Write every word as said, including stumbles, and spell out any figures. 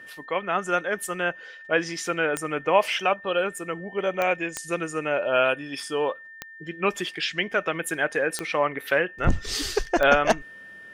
bekommen. Da haben sie dann irgend so eine, weiß ich nicht, so eine, so eine Dorfschlampe oder so eine Hure dann da, die ist so eine, so eine, äh, die sich so wie nuttig geschminkt hat, damit es den R T L-Zuschauern gefällt, ne? ähm,